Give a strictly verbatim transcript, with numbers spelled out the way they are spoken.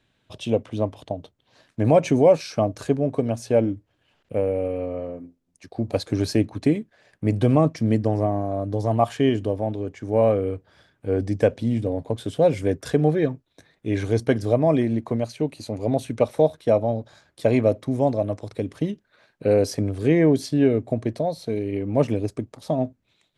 partie la plus importante. Mais moi, tu vois, je suis un très bon commercial, euh, du coup, parce que je sais écouter. Mais demain, tu me mets dans un, dans un marché, je dois vendre, tu vois, euh, euh, des tapis, je dois vendre quoi que ce soit, je vais être très mauvais, hein. Et je respecte vraiment les, les commerciaux qui sont vraiment super forts, qui, avant, qui arrivent à tout vendre à n'importe quel prix. Euh, c'est une vraie aussi euh, compétence et moi, je les respecte pour ça, hein.